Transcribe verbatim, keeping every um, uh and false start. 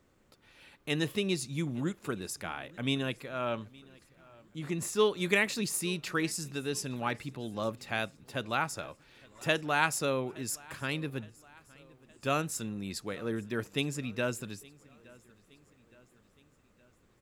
And the thing is, you root for this guy. I mean, like, um, you can still, you can actually see traces of this in why people love Ted, Ted Lasso. Ted Lasso is kind of a dunce in these ways. There, there are things that he does that is